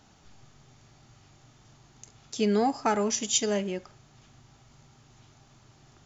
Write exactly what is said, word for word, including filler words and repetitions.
кино хороший человек